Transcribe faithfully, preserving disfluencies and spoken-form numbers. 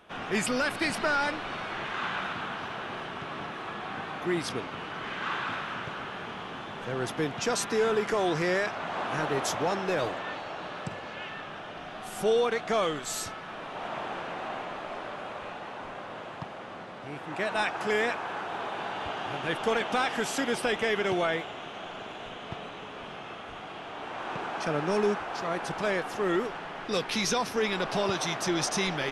He's left his man. Griezmann. There has been just the early goal here, and it's one nil. Forward it goes. He can get that clear. And they've got it back as soon as they gave it away. Çalhanoğlu tried to play it through. Look, he's offering an apology to his teammate.